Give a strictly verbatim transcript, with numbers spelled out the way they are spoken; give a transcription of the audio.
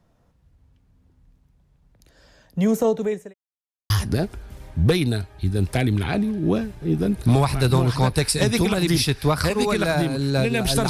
نيو ساوث ويلز أحداث بين اذا التعليم العالي واذا موحده دون الكونتكست انتم اللي باش توخروا ولا لا لا